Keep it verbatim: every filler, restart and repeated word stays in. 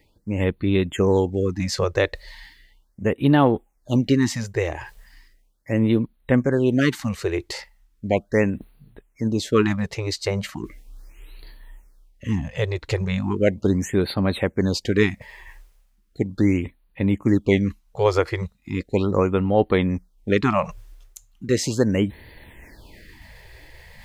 happy, a job, or this or that, the inner emptiness is there, and you temporarily might fulfill it. But then in this world, everything is changeful. And it can be what brings you so much happiness today could be an equally pain cause of in equal or even more pain later on. This is the nature.